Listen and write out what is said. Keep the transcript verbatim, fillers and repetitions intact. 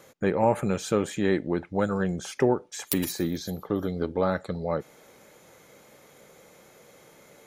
They often associate with wintering stork species, including the black and white.